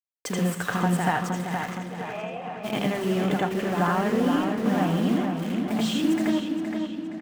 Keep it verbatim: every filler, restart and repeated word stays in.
to this concept. I interviewed Doctor Valerie Lane, and she's going to